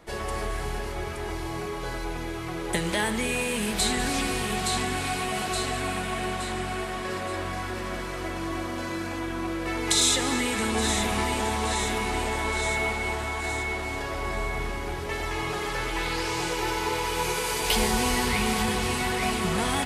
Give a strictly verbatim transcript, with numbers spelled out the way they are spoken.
And I need you. Show me the way. Can you hear my